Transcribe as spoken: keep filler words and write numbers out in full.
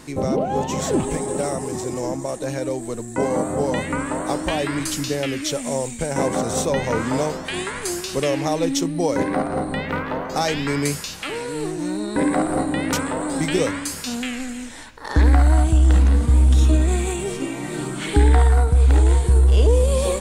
I bought you some pink diamonds and all. I'm about to head over to Bora Bora. I'll probably meet you down at your um penthouse in Soho, you know? But um, holla at your boy. Aight, Mimi. Be good.